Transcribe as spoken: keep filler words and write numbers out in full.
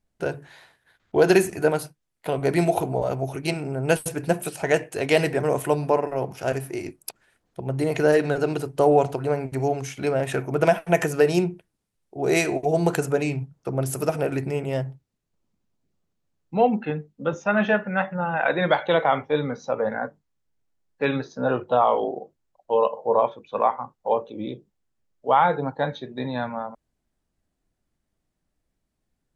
ولاد رزق ده مثلا كانوا جايبين مخرج مخرجين الناس بتنفذ حاجات اجانب يعملوا افلام بره ومش عارف ايه. طب ما الدنيا كده ما دام بتتطور، طب ليه ما نجيبهمش؟ ليه ما يشاركوا ما دام احنا كسبانين وايه وهم كسبانين؟ طب ما نستفاد احنا الاثنين يعني. ممكن، بس انا شايف ان احنا اديني بحكي لك عن فيلم السبعينات. فيلم السيناريو بتاعه خرا- خرافي بصراحة، حوار كبير، وعادي ما كانش الدنيا ما